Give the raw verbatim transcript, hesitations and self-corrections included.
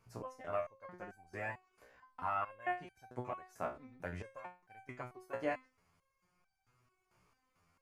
co vlastně anarchokapitalismus je a na jakých předpokladech se. Takže ta kritika v podstatě